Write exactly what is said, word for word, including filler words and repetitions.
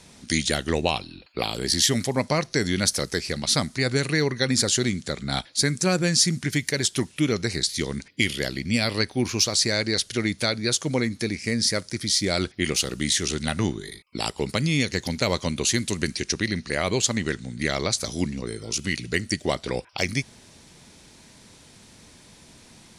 Villa Global. La decisión forma parte de una estrategia más amplia de reorganización interna centrada en simplificar estructuras de gestión y realinear recursos hacia áreas prioritarias como la inteligencia artificial y los servicios en la nube. La compañía, que contaba con doscientos veintiocho mil empleados a nivel mundial hasta junio de dos mil veinticuatro, ha indicado